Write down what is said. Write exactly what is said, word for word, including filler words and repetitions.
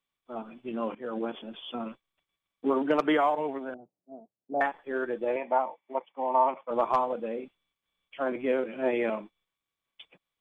uh, you know, here with us. Uh, we're going to be all over the uh, map here today about what's going on for the holiday, trying to give a um,